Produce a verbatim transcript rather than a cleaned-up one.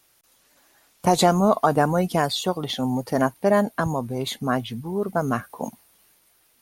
تجمع آدمایی که از شغلشون متنفرن اما بهش مجبور و محکوم